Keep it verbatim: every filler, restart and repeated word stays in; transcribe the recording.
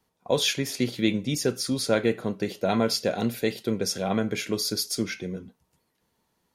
Ausschließlich wegen dieser Zusage konnte ich damals der Anfechtung des Rahmenbeschlusses zustimmen.